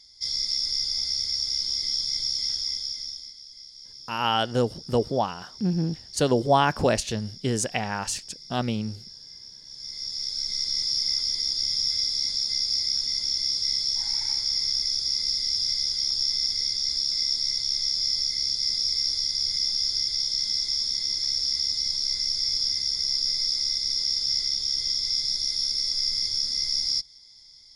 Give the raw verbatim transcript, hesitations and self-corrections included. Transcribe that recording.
Uh, the the why. Mm-hmm. So the why question is asked. I mean,